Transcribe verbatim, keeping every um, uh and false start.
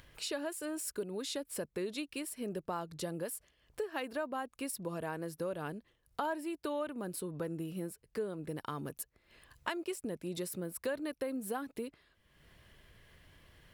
شاہس ٲس کُنوُہ شیٚتھ ستتأجی کِس ہند پاک جنگس تہٕ حیدرآباد کِس بحرانس دوران عارضی طور منصوبہٕ بندی ہٕنٛز کٲم دِنہٕ آمٕژ، امہِ کِس نٔتیٖجس منٛز کٔر نہٕ تٔمۍ زانٛہہ تہِ